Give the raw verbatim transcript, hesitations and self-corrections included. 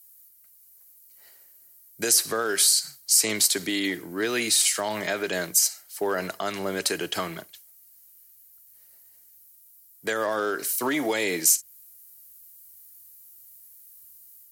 This verse seems to be really strong evidence for an unlimited atonement. There are three ways